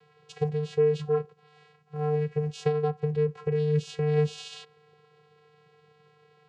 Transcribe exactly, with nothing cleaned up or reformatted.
This is what uh, you can set up and do pretty easy.